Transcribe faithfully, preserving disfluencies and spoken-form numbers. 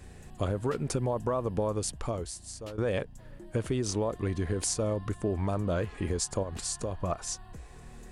I have written to my brother by this post so that, if he is likely to have sailed before Monday, he has time to stop us.